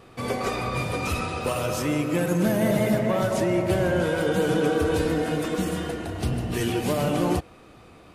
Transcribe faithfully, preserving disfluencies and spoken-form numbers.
बाजीगर मैं बाजीगर दिल वालों